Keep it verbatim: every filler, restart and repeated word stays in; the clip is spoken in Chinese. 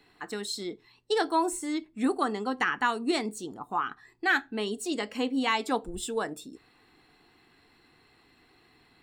就是一个公司如果能够达到愿景的话，那每一季的 K P I 就不是问题。